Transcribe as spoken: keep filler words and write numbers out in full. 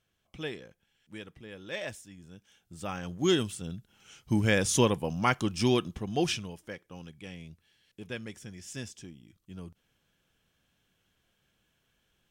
player. We had a player last season, Zion Williamson, who had sort of a Michael Jordan promotional effect on the game, if that makes any sense to you. You know,